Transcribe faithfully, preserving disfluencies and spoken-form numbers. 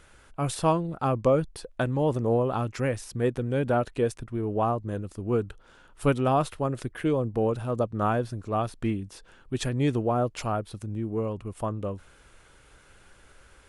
Our song, our boat, and more than all, our dress, made them no doubt guess that we were wild men of the wood, for at last one of the crew on board held up knives and glass beads, which I knew the wild tribes of the New World were fond of.